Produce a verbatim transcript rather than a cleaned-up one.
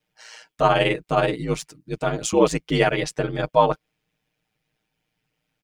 tai, tai just jotain suosikkijärjestelmiä palkkaa.